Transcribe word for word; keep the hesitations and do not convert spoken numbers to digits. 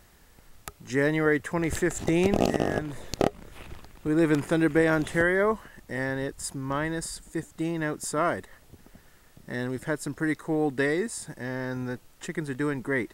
January twenty fifteen, and we live in Thunder Bay, Ontario, and it's minus fifteen outside. And we've had some pretty cold days, and the chickens are doing great.